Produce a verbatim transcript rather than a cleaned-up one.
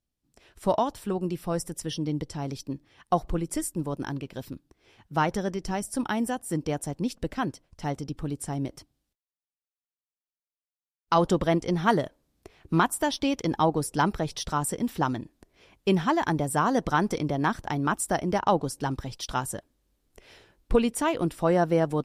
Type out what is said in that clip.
Vor Ort flogen die Fäuste zwischen den Beteiligten. Auch Polizisten wurden angegriffen. Weitere Details zum Einsatz sind derzeit nicht bekannt, teilte die Polizei mit. Auto brennt in Halle. Mazda steht in August-Lamprecht-Straße in Flammen. In Halle an der Saale brannte in der Nacht ein Mazda in der August-Lamprecht-Straße. Polizei und Feuerwehr wurden